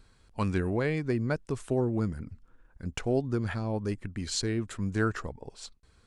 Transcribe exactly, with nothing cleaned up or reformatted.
On their way, they met the four women and told them how they could be saved from their troubles.